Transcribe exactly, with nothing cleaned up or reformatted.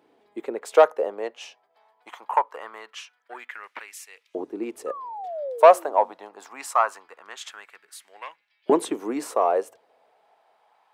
You can extract the image, you can crop the image, or you can replace it or delete it. First thing I'll be doing is resizing the image to make it a bit smaller. Once you've resized,